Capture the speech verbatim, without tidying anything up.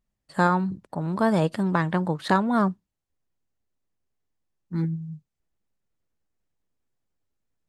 Không, cũng có thể cân bằng trong cuộc sống không? Ừ.